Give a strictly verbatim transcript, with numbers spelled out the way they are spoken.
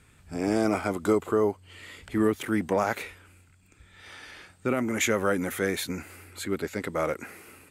And I have a GoPro Hero three Black that I'm going to shove right in their face and see what they think about it.